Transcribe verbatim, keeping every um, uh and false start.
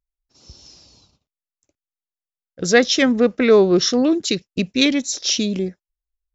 зачем выплевываешь лунтик и перец чили